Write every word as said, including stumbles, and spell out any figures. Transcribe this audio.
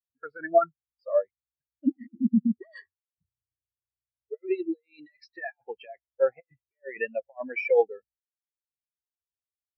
Remembers anyone? Sorry. Rhodey lay next to Applejack, her head buried in the farmer's shoulder.